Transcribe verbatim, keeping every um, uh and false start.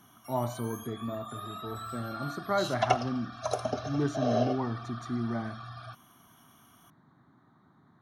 also a big Mott the Hoople fan. I'm surprised I haven't listened more to T-Rack.